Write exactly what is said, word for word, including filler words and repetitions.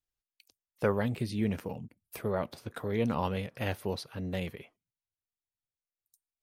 The rank is uniform throughout the Korean Army, Air Force and Navy.